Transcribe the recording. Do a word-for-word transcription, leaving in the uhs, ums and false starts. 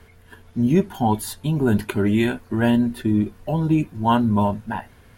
Newport's England career ran to only one more match.